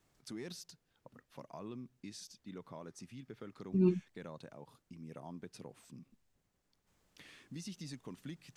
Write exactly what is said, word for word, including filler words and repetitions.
Zuerst, aber vor allem ist die lokale Zivilbevölkerung mhm. gerade auch im Iran betroffen. Wie sich dieser Konflikt